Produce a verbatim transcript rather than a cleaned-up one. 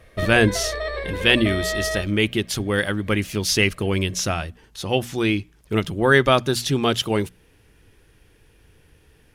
events and venues is to make it to where everybody feels safe going inside. So hopefully you don't have to worry about this too much going forward.